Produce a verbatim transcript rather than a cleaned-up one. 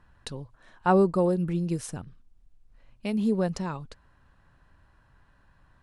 I will go and bring you some." And he went out.